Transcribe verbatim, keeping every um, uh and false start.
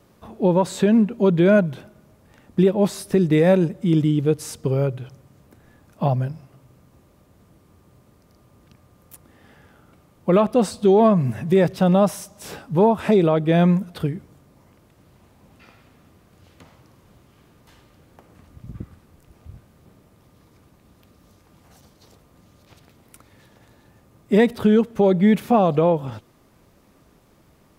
over synd og død blir oss til del i livets brød. Amen. Og lat oss da vedkjennast vår hellige tru. Jeg tror på Gud Fader,